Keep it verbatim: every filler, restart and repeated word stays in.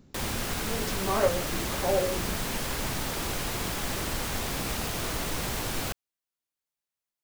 And tomorrow will be cold.